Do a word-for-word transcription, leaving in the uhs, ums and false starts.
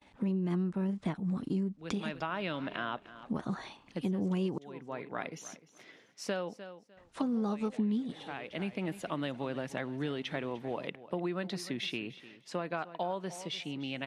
Remember that what you With did... With my Viome app, well, in a way... Avoid white rice. So, for love of me. Try anything that's on the avoid list, I really try to avoid. But we went to sushi, so I got all the sashimi, and I